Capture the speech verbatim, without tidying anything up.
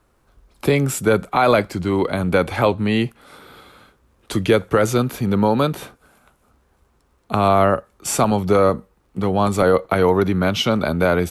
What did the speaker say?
Things that I like to do and that help me to get present in the moment are some of the the ones I I already mentioned, and that is